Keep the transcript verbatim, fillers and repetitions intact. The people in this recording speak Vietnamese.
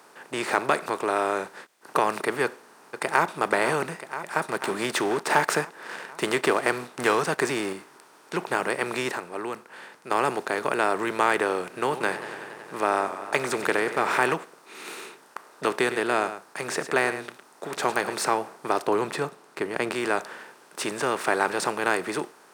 đi khám bệnh, hoặc là còn cái việc cái app mà bé hơn ấy, cái app mà kiểu ghi chú task ấy, thì như kiểu em nhớ ra cái gì lúc nào đấy em ghi thẳng vào luôn. Nó là một cái gọi là reminder note này, và anh dùng cái đấy vào hai lúc. Đầu tiên đấy là anh sẽ plan cho ngày hôm sau vào tối hôm trước, kiểu như anh ghi là chín giờ phải làm cho xong cái này, ví dụ